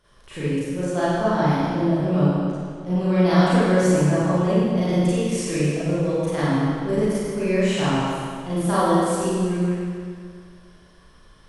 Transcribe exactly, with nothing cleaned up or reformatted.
Street was left behind in another moment, and we were now traversing the homely and antique street of the little town, with its queer shops and solid steep-roofed